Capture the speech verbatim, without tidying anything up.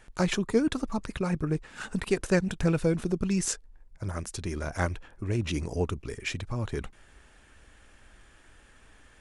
"I shall go to the public library and get them to telephone for the police," announced Adela, and, raging audibly, she departed.